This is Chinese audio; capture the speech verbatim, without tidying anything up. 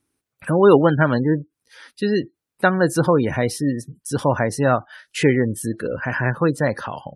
然后我有问他们，就就是当了之后也还是之后还是要确认资格，还还会再考齁。